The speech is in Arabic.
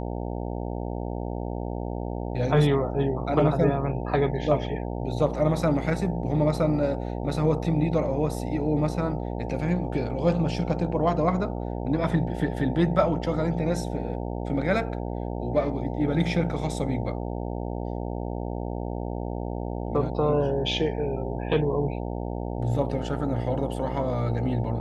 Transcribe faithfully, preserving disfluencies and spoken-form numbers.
يعني مثلا ايوه ايوه، انا كل واحد مثلا يعمل حاجه بيفهم بالظبط فيها. بالظبط انا مثلا محاسب، وهم مثلا مثلا هو التيم ليدر او هو السي اي او مثلا، انت فاهم كده، لغايه ما الشركه تكبر واحده واحده، ونبقى في الب- في في البيت بقى، وتشغل انت ناس في في مجالك، وبقى يبقى ليك شركه خاصه بيك بقى. طب يعني ده شيء آه، حلو قوي. بالظبط انا شايف ان الحوار ده بصراحه جميل برضه.